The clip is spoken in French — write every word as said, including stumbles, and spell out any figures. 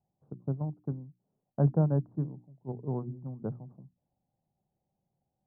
se présente comme une alternative au concours Eurovision de la chanson.